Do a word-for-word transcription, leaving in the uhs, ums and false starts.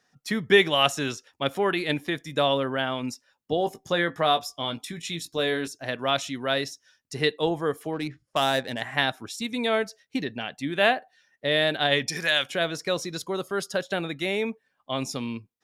two big losses, my forty and fifty dollars rounds, both player props on two Chiefs players. I had Rashee Rice to hit over forty-five and a half receiving yards. He did not do that. And I did have Travis Kelce to score the first touchdown of the game on some